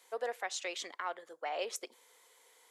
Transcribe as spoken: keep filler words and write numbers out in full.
little bit of frustration out of the way so that